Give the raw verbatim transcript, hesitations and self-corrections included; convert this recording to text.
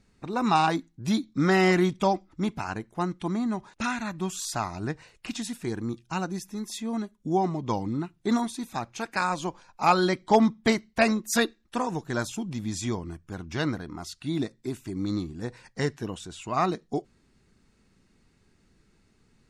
parla mai di merito. Mi pare quantomeno paradossale che ci si fermi alla distinzione uomo-donna e non si faccia caso alle competenze. Trovo che la suddivisione per genere maschile e femminile, eterosessuale o